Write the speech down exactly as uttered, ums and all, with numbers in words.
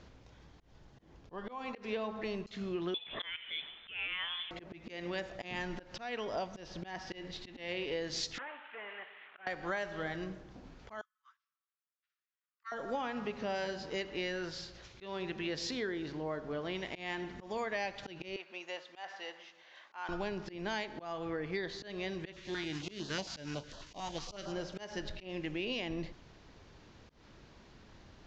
We're going to be opening to Luke to begin with, and the title of this message today is Strengthen Thy Brethren, Part one. Part one because it is going to be a series, Lord willing, and the Lord actually gave me this message on Wednesday night while we were here singing Victory in Jesus, and all of a sudden this message came to me, and